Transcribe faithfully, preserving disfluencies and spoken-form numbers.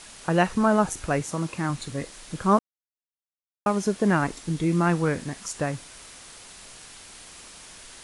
I left my last place on account of it. I can't hours of the night and do my work next day.